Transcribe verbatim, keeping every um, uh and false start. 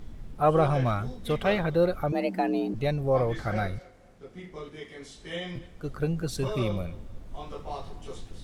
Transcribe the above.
आब्राहामा जथाय हादोर आमेरिकानि डेनवराव थानाय गोख्रों गोसो होयोमोन।